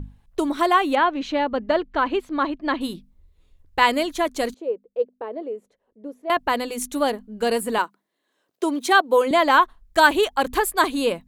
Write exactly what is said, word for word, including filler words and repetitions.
तुम्हाला या विषयाबद्दल काहीच माहीत नाही. पॅनेलच्या चर्चेत एक पॅनलिस्ट दुसऱ्या पॅनलिस्टवर गरजला, "तुमच्या बोलण्याला काही अर्थच नाहीये!"